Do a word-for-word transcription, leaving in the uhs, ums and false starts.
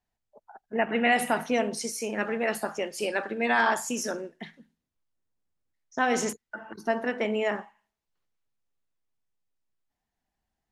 En la primera estación, sí, sí, en la primera estación, sí, en la primera season, ¿sabes? Está, está entretenida.